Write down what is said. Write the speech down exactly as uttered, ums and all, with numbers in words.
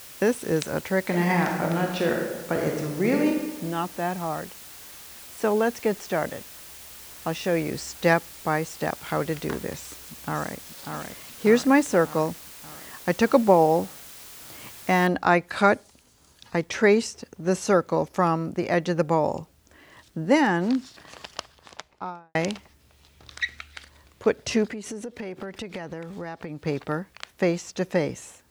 This is a trick and a half, I'm not sure, but it's really not that hard. So let's get started. I'll show you step by step how to do this. All right, all right. Here's my circle. I took a bowl and I cut, I traced the circle from the edge of the bowl. Then I put two pieces of paper together, wrapping paper, face to face.